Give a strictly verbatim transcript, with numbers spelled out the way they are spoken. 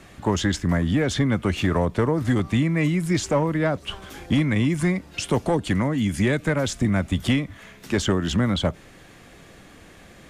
Το σύστημα υγείας είναι το χειρότερο, διότι είναι ήδη στα όρια του. Είναι ήδη στο κόκκινο, ιδιαίτερα στην Αττική και σε ορισμένες